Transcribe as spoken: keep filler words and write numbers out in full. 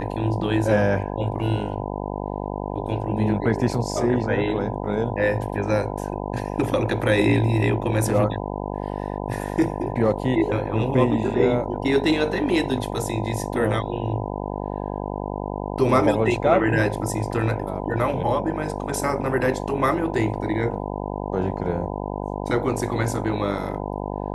Daqui uns dois É, anos eu compro um, eu compro um um videogame. PlayStation Falo que é seis, pra né? Pra ele. ele. Pra ele. É, exato. Eu falo que é pra ele e aí eu começo a Pior, jogar. pior que E É é eu um hobby também, pedia porque eu tenho até medo, tipo assim, de se tornar ah, um. Tomar uma meu válvula de tempo, na escape. verdade. Tipo assim, se tornar, Ah, pode tornar um crer. hobby, mas começar, na verdade, tomar meu tempo, tá ligado? Pode crer. Sabe quando você começa a ver uma,